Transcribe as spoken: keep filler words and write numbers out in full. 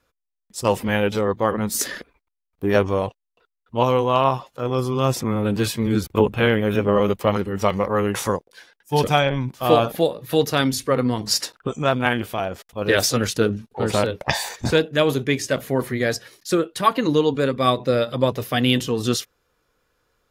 self-manage our apartments. We have a mother-in-law that lives with us, and in addition, we just build pairing. I have our other project we were talking about earlier for full-time. So, uh, full, full, full-time spread amongst. Not nine to five. But yes, understood. Understood. So that was a big step forward for you guys. So talking a little bit about the about the financials, just